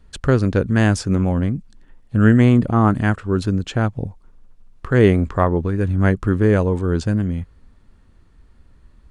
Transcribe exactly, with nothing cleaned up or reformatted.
was present at Mass in the morning, and remained on afterwards in the chapel, praying probably that he might prevail over his enemy.